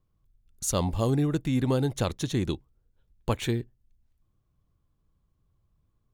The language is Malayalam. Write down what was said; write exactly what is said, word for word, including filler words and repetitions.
സംഭാവനയുടെ തീരുമാനം ചർച്ച ചെയ്തു, പക്ഷേ